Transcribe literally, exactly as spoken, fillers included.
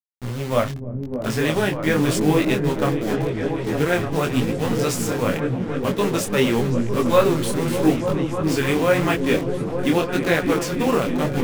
неважно. Заливаем первый слой этого компота, убираем в холодильник, он застывает. Потом достаем, выкладываем слой фруктов, заливаем опять. И вот такая процедура